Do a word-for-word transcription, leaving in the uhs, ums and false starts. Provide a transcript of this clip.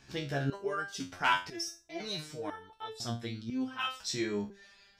I think that in order to practice any form of something, you have to